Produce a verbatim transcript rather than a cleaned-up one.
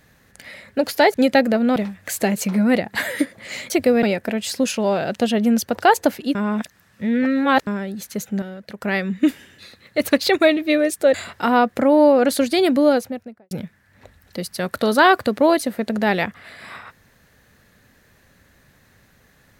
Ну, кстати, не так давно, кстати говоря. Кстати говоря, я, короче, слушала тоже один из подкастов, и, а, естественно, True Crime. Это вообще моя любимая история. А про рассуждение было о смертной казни. То есть кто за, кто против и так далее.